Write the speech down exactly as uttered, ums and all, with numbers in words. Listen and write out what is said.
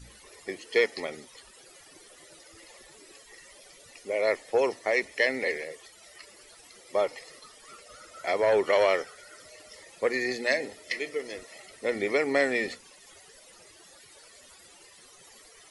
his statement. There are four or five candidates, but about our, what is his name? Lieberman. The Lieberman is